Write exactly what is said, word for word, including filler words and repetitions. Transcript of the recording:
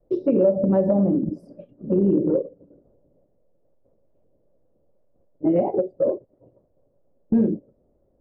estilo, assim, mais ou menos, de livro. É, gostou? Hum.